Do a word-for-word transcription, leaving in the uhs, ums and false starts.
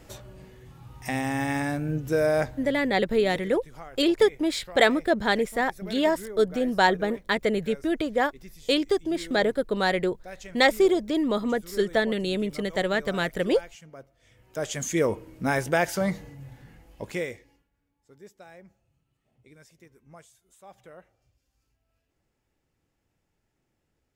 వందల నలభై ఆరులో ఇల్తుత్మిష్ ప్రముఖ బానిస గియాస్ ఉద్దీన్ బాల్బన్ అతని డిప్యూటీగా ఇల్తుత్మిష్ మరొక కుమారుడు నసీరుద్దీన్ ముహమ్మద్ సుల్తాన్ను నియమించిన తర్వాత మాత్రమే